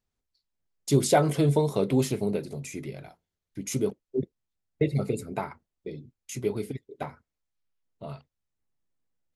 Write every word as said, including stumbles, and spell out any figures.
就乡村风和都市风的这种区别了，就区别非常非常大，对，区别会非常大啊。